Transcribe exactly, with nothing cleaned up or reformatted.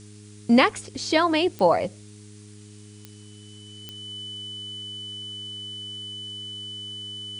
Next, show May fourth.